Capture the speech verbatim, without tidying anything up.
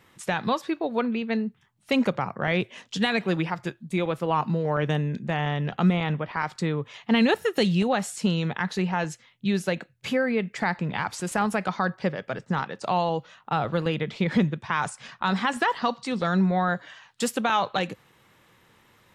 that most people wouldn't even think about, right? Genetically, we have to deal with a lot more than than a man would have to. And I know that the U S team actually has used like period tracking apps. This sounds like a hard pivot, but it's not. It's all uh, related here in the past. Um, has that helped you learn more just about like